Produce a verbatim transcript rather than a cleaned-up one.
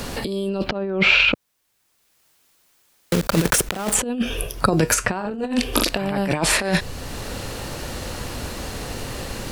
I no to już kodeks pracy, kodeks karny, paragrafy.